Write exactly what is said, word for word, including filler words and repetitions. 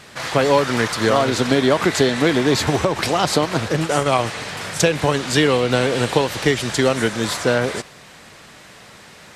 Quite ordinary, to be honest. Oh, there's a mediocrity in really. These are world class, aren't they? In, uh, well, ten point oh in a, in a qualification two hundred is. Uh,